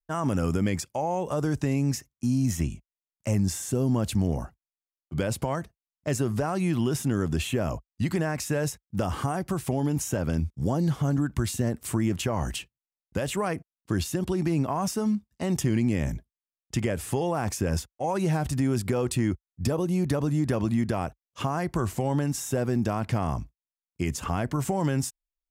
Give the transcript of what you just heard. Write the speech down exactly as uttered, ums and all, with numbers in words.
domino that makes all other things easy, and so much more. The best part? As a valued listener of the show, you can access the High Performance seven one hundred percent free of charge. That's right, for simply being awesome and tuning in. To get full access, all you have to do is go to w w w dot high performance seven dot com. It's high performance,